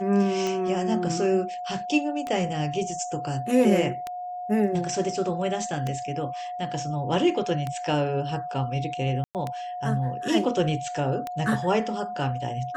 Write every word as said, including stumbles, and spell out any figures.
うーいや、なんかそうん。いうハッキングみたいな技術とかっええ、て、ええ。なんかそれでちょうど思い出したんですけど、なんかその悪いことに使うハッカーもいるけれども、ああ、の、いはい。いことに使う、なんかあ、ホワイトハッカーみたいな人